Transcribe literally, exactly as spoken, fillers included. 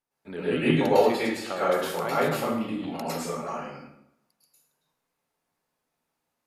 eine rege Bautätigkeit von Einfamilienhäusern ein.